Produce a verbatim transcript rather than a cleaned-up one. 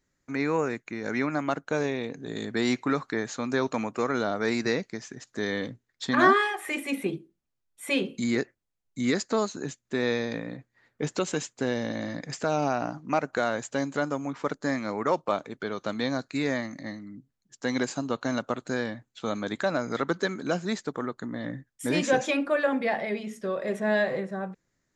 amigo de que había una marca de, de vehículos que son de automotor, la B Y D, que es este, China, Ah, sí, sí, sí. Sí. y, e- y estos, este, estos, este, esta marca está entrando muy fuerte en Europa, y- pero también aquí en, en- está ingresando acá en la parte sudamericana. De repente la has visto por lo que me, me Sí, yo aquí dices. en Colombia he visto esa, esa